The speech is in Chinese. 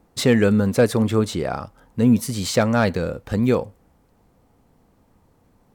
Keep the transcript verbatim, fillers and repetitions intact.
这些人们在中秋节啊，能与自己相爱的朋友